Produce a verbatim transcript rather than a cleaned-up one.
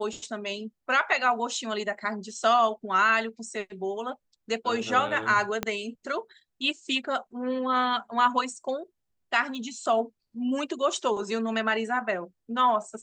arroz também, para pegar o gostinho ali da carne de sol, com alho, com cebola. Depois uhum. joga água dentro e fica uma, um arroz com carne de sol muito gostoso. E o nome é Maria Isabel. Nossa